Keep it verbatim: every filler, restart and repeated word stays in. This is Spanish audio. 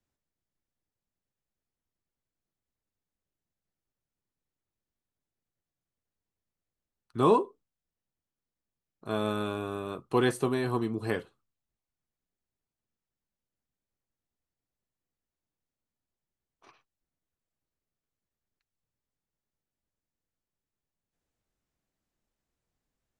¿No? Ah, por esto me dejó mi mujer.